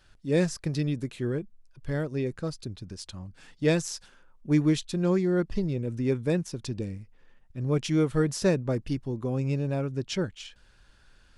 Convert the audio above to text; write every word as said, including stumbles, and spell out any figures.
Yes, continued the curate, apparently accustomed to this tone. Yes, we wish to know your opinion of the events of today, and what you have heard said by people going in and out of the church.